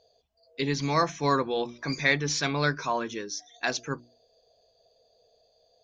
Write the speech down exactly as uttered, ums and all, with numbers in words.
It is more affordable compared to similar colleges, as per